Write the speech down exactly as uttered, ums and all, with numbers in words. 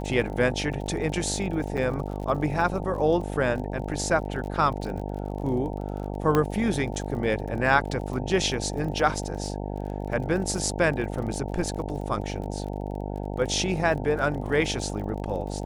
She had ventured to intercede with him on behalf of her old friend and preceptor Compton, who, for refusing to commit an act of flagitious injustice, had been suspended from his episcopal functions. But she had been ungraciously repulsed.